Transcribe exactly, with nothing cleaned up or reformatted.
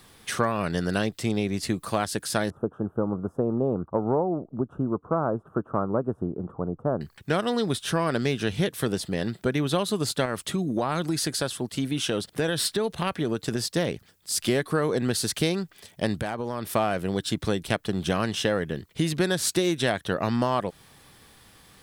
Tron in the nineteen eighty-two classic science fiction film of the same name, a role which he reprised for Tron Legacy in twenty ten. Not only was Tron a major hit for this man, but he was also the star of two wildly successful T V shows that are still popular to this day, Scarecrow and Missus King, and Babylon five, in which he played Captain John Sheridan. He's been a stage actor, a model,